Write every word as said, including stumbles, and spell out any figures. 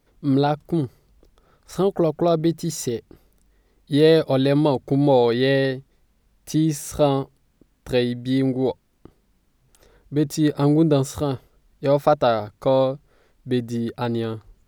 Mlaku san kula-kula beti sɛ yɛ ɔlɛma kumɔ yɛ ti sran trɛy bie ŋguɔ beti aŋgunda sran yɔ fata kɔ bedi anian.